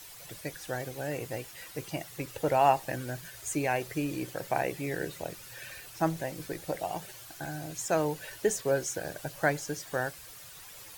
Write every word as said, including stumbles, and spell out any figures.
to fix right away. They they can't be put off in the C I P for five years like some things we put off. Uh, so this was a, a crisis for our